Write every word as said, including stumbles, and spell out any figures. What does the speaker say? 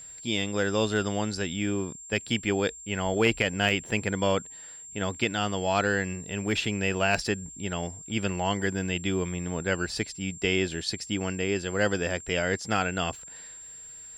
ski angler, those are the ones that you that keep you you know awake at night, thinking about you know getting on the water and, and wishing they lasted you know even longer than they do. I mean, whatever sixty days or sixty-one days or whatever the heck they are, it's not enough.